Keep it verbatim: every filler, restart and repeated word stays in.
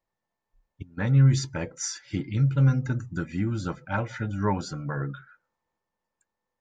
In many respects he implemented the views of Alfred Rosenberg.